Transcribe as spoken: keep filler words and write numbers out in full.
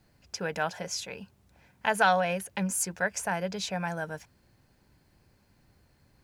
to adult history. As always, I'm super excited to share my love of